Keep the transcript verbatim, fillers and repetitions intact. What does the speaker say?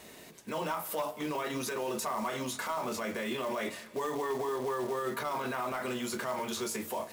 No, not fuck, you know, I use that all the time. I use commas like that, you know, like word, word, word, word, word, comma. Now I'm not going to use a comma, I'm just going to say fuck.